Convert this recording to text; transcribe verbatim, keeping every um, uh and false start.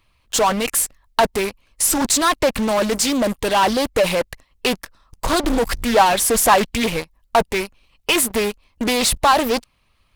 electronics ਅਤੇ ਸੂਚਨਾ technology ਮੰਤਰਾਲੇ ਤਹਿਤ ਇੱਕ ਖੁਦਮੁਖਤਿਆਰ ਸੁਸਾਇਟੀ ਹੈ ਅਤੇ ਇਸ ਦੇ ਦੇਸ਼ ਭਰ ਵਿੱਚ